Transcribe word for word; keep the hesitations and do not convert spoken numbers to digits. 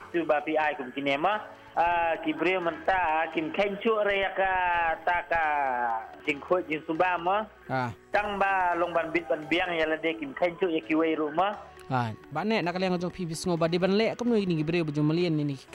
Su ba pi ai kum kinema a kibril menta kim khen chu reaka taka jingkho jing suba ma ah tang ba long ban bit ban biang ya lade kim khen chu ya kiwei ru ma ah ba ne nak leng jong pi bis ngo ba di ban le kom no ni gibril bu jom malien ni